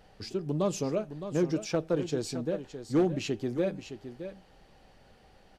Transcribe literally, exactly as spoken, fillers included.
Bundan sonra, Bundan sonra mevcut şartlar içerisinde, şartlar içerisinde yoğun bir şekilde, yoğun bir şekilde